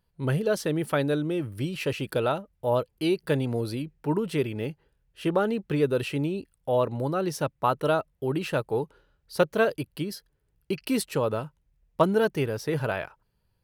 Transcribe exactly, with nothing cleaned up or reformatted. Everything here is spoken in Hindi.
महिला सेमीफ़ाइनल में वी शशिकला और ए कनिमोझी, पुडुचेरी ने शिबानी प्रियदर्शिनी और मोनालिसा पात्रा, ओडिशा को सत्रह इक्कीस, इक्कीस चौदह, पंद्रह तेरह से हराया।